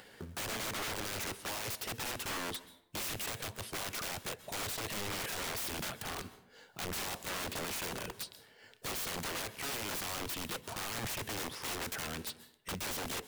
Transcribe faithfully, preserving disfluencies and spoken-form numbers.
Depending on how large your flies, tip, and toes, you should check out the fly trap at artisan hangar L L C dot com. I've dropped the link in the show notes. They sell direct to Amazon, so you get prime shipping and free returns. It doesn't get